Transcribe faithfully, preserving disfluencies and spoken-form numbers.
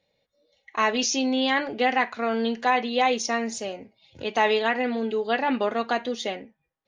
Abisinian gerra-kronikaria izan zen, eta Bigarren Mundu Gerran borrokatu zen.